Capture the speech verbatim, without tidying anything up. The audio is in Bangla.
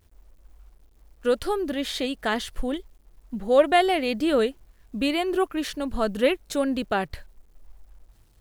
প্রথম দৃশ্যেই কাশফুল, ভোরবেলা রেডিওয় বীরেন্দ্রকৃষ্ণ ভদ্রের চণ্ডীপাঠ